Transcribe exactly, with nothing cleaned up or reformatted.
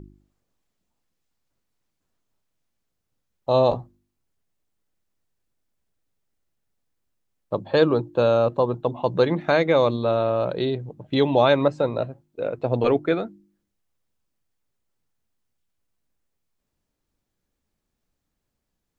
اه. طب حلو انت. طب انت محضرين حاجة ولا ايه؟ في يوم معين مثلا هت- تحضروه كده؟